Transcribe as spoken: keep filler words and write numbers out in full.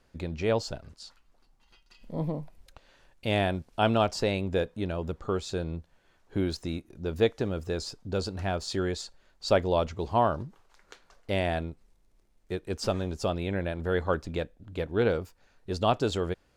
Again, jail sentence. Mm-hmm. And I'm not saying that, you know, the person who's the, the victim of this doesn't have serious psychological harm, and it, it's something that's on the internet and very hard to get, get rid of, is not deserving